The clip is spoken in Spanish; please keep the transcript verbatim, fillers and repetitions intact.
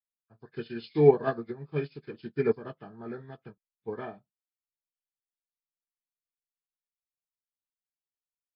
porque si estuvo raro, yo nunca he visto que el City le fuera tan mal en una temporada.